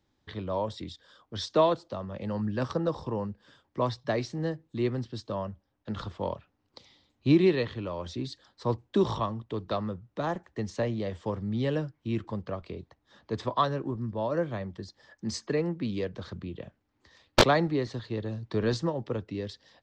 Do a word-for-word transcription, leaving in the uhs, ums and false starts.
regulasies oor staatsdamme en omliggende grond plaas duisende lewensbestaan in gevaar. Hierdie regulasies sal toegang tot damme beperk tensy jy formele huurkontrak het. Dit verander openbare ruimtes in streng beheerde gebiede. Klein besighede, toerismeoperateurs